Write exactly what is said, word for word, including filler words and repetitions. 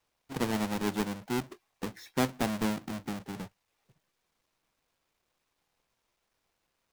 Treballador de joventut, expert també en pintura.